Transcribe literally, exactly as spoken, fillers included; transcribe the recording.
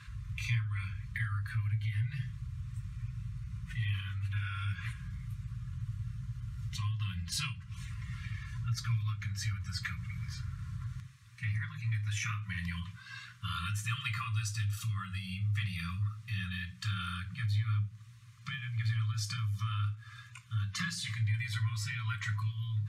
camera error code again, and uh, it's all done. So let's go look and see what this code means. Okay, here looking at the shop manual, uh, that's the only code listed for the video, and it uh, gives you a it gives you a list of uh, uh, tests you can do. These are mostly electrical